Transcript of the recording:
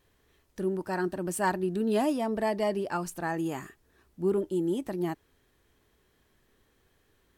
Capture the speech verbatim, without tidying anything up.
terumbu karang terbesar di dunia yang berada di Australia. Burung ini ternyata